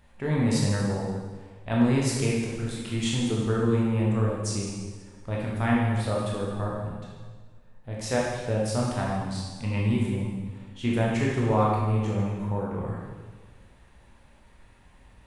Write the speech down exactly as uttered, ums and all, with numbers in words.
During this interval, Emily escaped the persecutions of Bertolini and Verezzi by confining herself to her apartment, except that sometimes, in an evening, she ventured to walk in the adjoining corridor.